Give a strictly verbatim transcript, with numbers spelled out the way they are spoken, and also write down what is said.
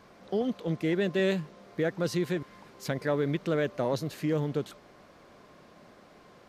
Und umgebende Bergmassive sind, glaube ich, mittlerweile eintausendvierhundert